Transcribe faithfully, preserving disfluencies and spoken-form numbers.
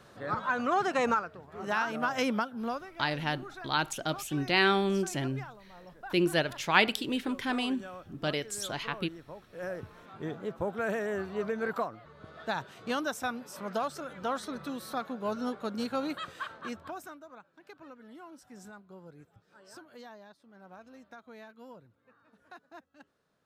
I've had lots of ups and downs and things that have tried to keep me from coming, but it's a happy. Da, I onda sam smo došli, došli tu svaku godinu kod njihovih i poznam dobro, neke polomiljonski znam govoriti. Ja, ja su me navadili i tako ja govorim.